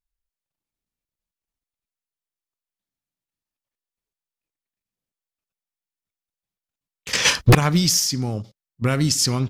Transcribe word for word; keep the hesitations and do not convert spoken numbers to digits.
Bravissimo, bravissimo,